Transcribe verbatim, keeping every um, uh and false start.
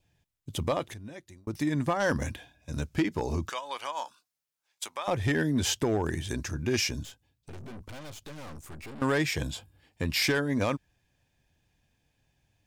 It's about connecting with the environment and the people who call it home. It's about hearing the stories and traditions that have been passed down for generations and sharing un-